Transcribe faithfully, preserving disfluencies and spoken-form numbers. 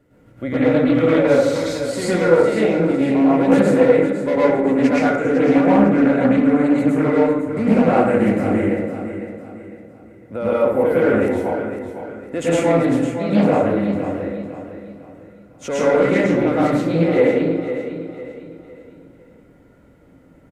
We're going to be doing a similar thing on Wednesday, but in chapter thirty-one, we're going to be doing integral B the four thirds. This one is E. So again, it becomes E A.